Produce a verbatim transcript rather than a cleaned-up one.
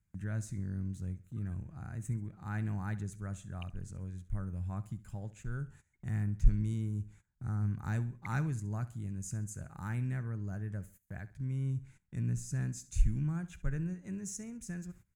dressing rooms, like, you know, I think we, I know I just brushed it off as always part of the hockey culture. And to me, um, I I was lucky in the sense that I never let it affect me in the sense too much. But in the in the same sense,